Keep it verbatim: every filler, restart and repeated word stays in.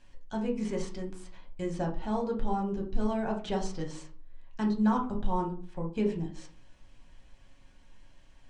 of existence is upheld upon the pillar of justice and not upon forgiveness.